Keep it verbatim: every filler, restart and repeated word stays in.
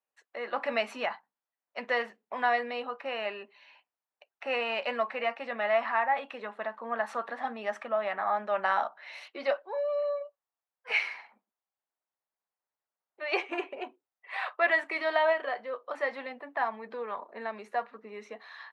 eh, lo que me decía. Entonces, una vez me dijo que él, que él no quería que yo me alejara y que yo fuera como las otras amigas que lo habían abandonado. Y yo, mm. Pero es que yo la verdad, yo, o sea, yo lo intentaba muy duro en la amistad porque yo decía,